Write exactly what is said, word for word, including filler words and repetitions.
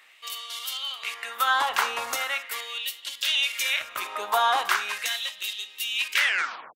एक बारी मेरे कोल तू बैके एक बारी गल दिल दी